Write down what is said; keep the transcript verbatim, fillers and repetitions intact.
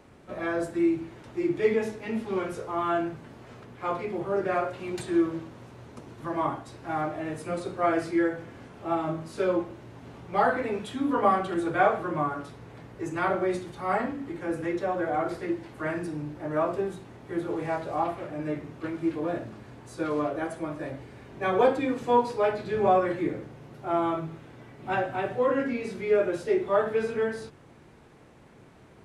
As the, the biggest influence on how people heard about came to Vermont, um, and it's no surprise here. Um, so marketing to Vermonters about Vermont is not a waste of time, because they tell their out-of-state friends and, and relatives, here's what we have to offer, and they bring people in. So uh, that's one thing. Now, what do folks like to do while they're here? Um, I, I've ordered these via the State Park Visitors.